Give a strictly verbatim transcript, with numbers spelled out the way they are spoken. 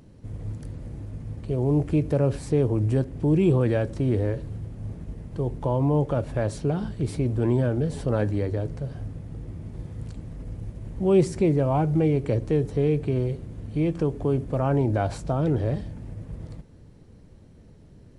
कि उनकी तरफ से हुज्जत पूरी हो जाती है तो कौमों का फ़ैसला इसी दुनिया में सुना दिया जाता है। वो इसके जवाब में ये कहते थे कि ये तो कोई पुरानी दास्तान है,